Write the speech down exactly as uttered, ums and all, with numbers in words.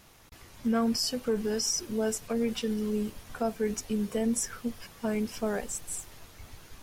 Mount Superbus was originally covered in dense hoop pine forests.